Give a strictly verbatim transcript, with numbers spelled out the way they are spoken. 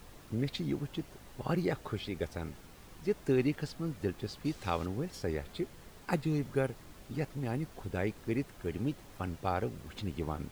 مےٚ چھ یہ وٕچھتھ واریاہ خوشی گژھان ز تاریخس منٛز دلچسپی تھاون وٲلۍ سیاح چھ عجٲیب گر یتھ میانہ کھُدایہ کٔرتھ کٔڑۍمٕتۍ فن پارٕ وٕچھنہ یوان۔